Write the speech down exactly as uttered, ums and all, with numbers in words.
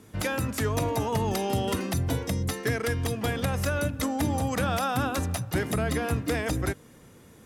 Canción que retumba en las alturas de fragante